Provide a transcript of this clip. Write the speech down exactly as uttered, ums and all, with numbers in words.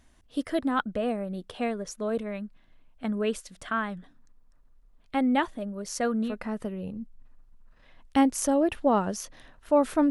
He could not bear any careless loitering and waste of time, and nothing was so near for Catherine. And so it was, for from